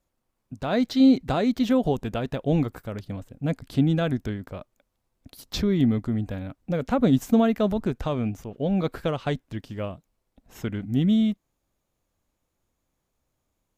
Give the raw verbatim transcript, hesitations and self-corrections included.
第一、第一情報って大体音楽から来ません？なんか気になるというか、注意向くみたいな。なんか多分いつの間にか僕多分そう音楽から入ってる気がする。耳